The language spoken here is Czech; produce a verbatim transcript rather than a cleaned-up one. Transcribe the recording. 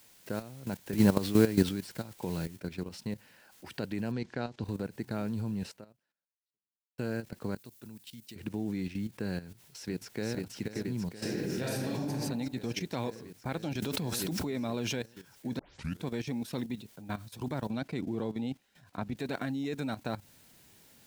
na který navazuje jezuitská kolej, takže vlastně už ta dynamika toho vertikálního města, takovéto pnutí těch dvou věží, té světské a církevní moci. Ja som sa niekde dočítal, pardon, že do toho vstupujem, ale že údajne to veže museli byť na zhruba rovnakej úrovni, aby teda ani jedna tá